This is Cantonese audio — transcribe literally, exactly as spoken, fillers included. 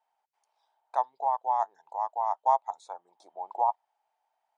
金瓜瓜，銀瓜瓜，瓜棚上面結滿瓜